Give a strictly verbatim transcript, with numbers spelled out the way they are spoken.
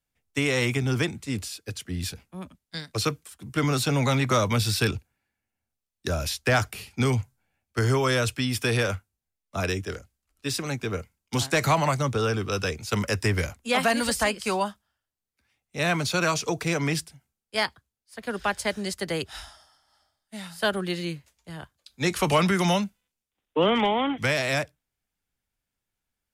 det er ikke nødvendigt at spise. Mm. Mm. Og så bliver man nødt til nogle gange lige gøre op med sig selv. Jeg er stærk nu. Behøver jeg at spise det her? Nej, det er ikke det værd. Det er simpelthen ikke det værd. Måske der kommer nok noget bedre i løbet af dagen, som at det er værd. Ja, og hvad nu, hvis der ikke gjorde? Ja, men så er det også okay at miste. Ja, så kan du bare tage den næste dag. Ja. Så er du lidt i... Ja. Nick fra Brøndby, godmorgen. Godmorgen. Hvad er